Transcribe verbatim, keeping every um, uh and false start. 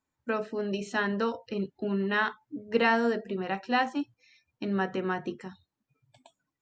profundizando en un grado de primera clase en matemática.